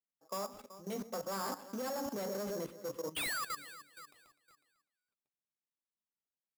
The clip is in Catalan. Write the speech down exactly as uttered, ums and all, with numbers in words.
D'acord? Més pesat hi ha les lletres més profundes.